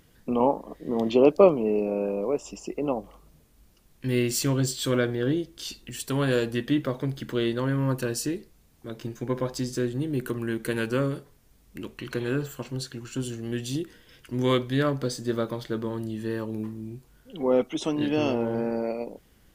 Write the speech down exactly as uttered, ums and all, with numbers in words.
Non, mais on dirait pas, mais euh, ouais, c'est c'est énorme. Mais si on reste sur l'Amérique, justement, il y a des pays par contre qui pourraient énormément m'intéresser, bah, qui ne font pas partie des États-Unis, mais comme le Canada. Donc le Canada, franchement, c'est quelque chose que je me dis, je me vois bien passer des vacances là-bas en hiver ou Ouais, plus en hiver, honnêtement. euh,